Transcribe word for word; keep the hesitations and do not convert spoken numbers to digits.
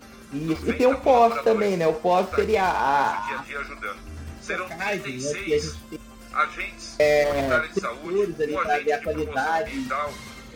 Isso. E tem um pós também, né? O pós seria a... aqui ajudando. Serão trinta e seis agentes de saúde, um agente de qualidade